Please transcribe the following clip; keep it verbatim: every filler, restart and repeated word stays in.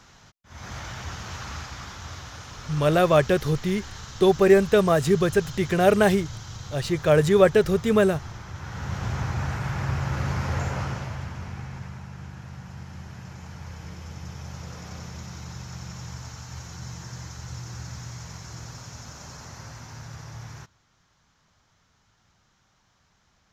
मला वाटत होती तोपर्यंत माझी बचत टिकणार नाही अशी काळजी वाटत होती मला.